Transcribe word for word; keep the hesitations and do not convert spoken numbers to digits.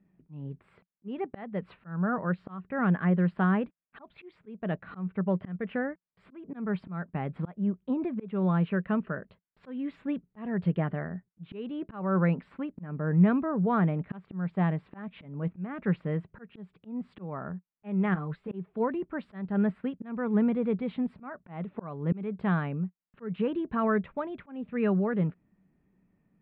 Needs. Need a bed that's firmer or softer on either side? Helps you sleep at a comfortable temperature? Sleep Number smart beds let you individualize your comfort, so you sleep better together. J D Power ranks Sleep Number number one in customer satisfaction with mattresses purchased in-store. And now save forty percent on the Sleep Number limited edition smart bed for a limited time. For J D Power twenty twenty-three award and